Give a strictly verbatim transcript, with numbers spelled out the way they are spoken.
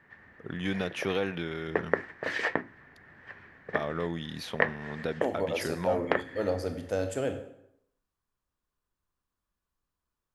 lieu naturel de bah, là où ils sont d'hab- Oh, voilà, c'est, ah habituellement. oui, ouais, leurs habitats naturels.